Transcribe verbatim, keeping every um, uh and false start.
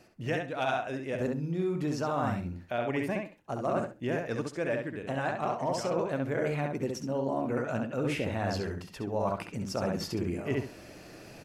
Yeah, uh, yeah. The new design. Uh, what do you think? I love it. Yeah, it looks good. Edgar did it. And I, I also am very happy that it's no longer an OSHA hazard to walk inside the studio. It,